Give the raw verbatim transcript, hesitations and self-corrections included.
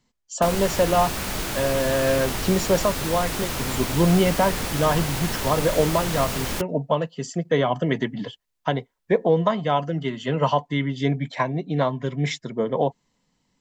Sen mesela e, kimisi mesela dua etmek gibi zorunlu. Niye der ki ilahi bir güç var ve ondan yardım istiyorum. O bana kesinlikle yardım edebilir. Hani ve ondan yardım geleceğini, rahatlayabileceğini bir kendini inandırmıştır böyle. O